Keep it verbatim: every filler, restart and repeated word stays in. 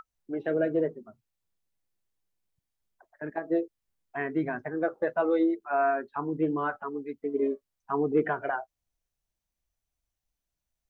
তুমি সেগুলো গিয়ে দেখতে পারো। সেখানকার যে আহ, দীঘা, সেখানকার স্পেশাল ওই আহ সামুদ্রিক মাছ, সামুদ্রিক চিংড়ি, সামুদ্রিক কাঁকড়া।